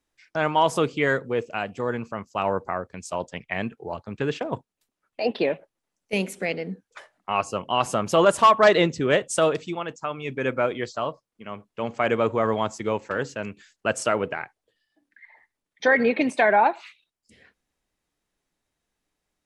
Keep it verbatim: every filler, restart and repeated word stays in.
And I'm also here with uh, Jordan from Flower Power Consulting, and welcome to the show. Thank you. Thanks, Brandon. Awesome. Awesome. So let's hop right into it. So if you want to tell me a bit about yourself, you know, don't fight about whoever wants to go first. And let's start with that. Jordan, you can start off.